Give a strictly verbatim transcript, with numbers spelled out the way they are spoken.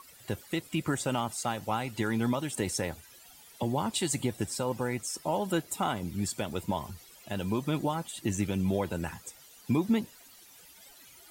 to fifty percent off site-wide during their Mother's Day sale. A watch is a gift that celebrates all the time you spent with Mom, and a Movement watch is even more than that. Movement